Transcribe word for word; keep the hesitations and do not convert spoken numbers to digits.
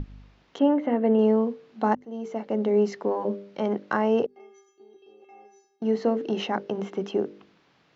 Kings Avenue, Bartley Secondary School, and I S E A S Yusof Ishak Institute.